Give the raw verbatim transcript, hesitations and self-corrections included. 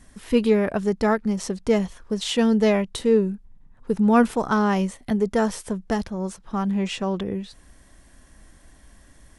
figure of the darkness of death was shown there too, with mournful eyes and the dust of battles upon her shoulders.